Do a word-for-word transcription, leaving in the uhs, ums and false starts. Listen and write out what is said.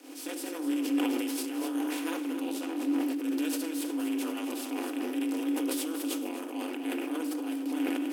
Sets in a region of uninhabitable zone. The distance to range around the star emitting liquid surface water on an Earth-like planet